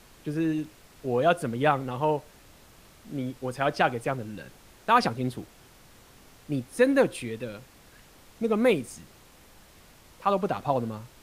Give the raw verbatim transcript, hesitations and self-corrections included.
就是我要怎么样，然后你我才要嫁给这样的人。大家想清楚，你真的觉得那个妹子她都不打炮的吗？